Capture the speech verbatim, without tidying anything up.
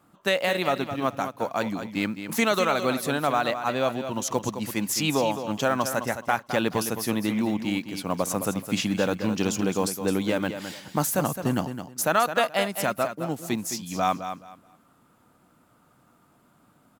È arrivato il primo attacco agli Houthi. Fino ad ora la coalizione navale aveva avuto uno scopo difensivo, non c'erano stati attacchi alle postazioni degli Houthi, che sono abbastanza difficili da raggiungere sulle coste dello Yemen, ma stanotte no. Stanotte è iniziata un'offensiva.